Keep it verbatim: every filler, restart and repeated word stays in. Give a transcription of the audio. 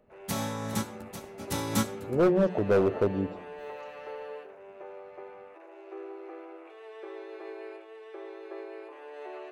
Но некуда выходить.